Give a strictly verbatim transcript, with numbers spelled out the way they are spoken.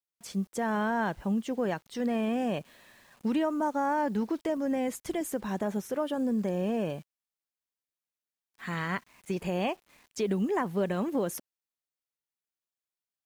진짜 병 주고 약 주네. 우리 엄마가 누구 때문에 스트레스 받아서 쓰러졌는데. Hả? Gì thế? Chị đúng là vừa đấm vừa